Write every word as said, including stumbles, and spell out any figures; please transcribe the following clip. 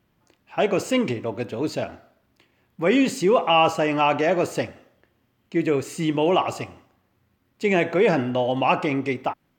喺個星期六嘅早上，位於小亞細亞嘅一個城叫做士姆拿城，正係舉行羅馬競技大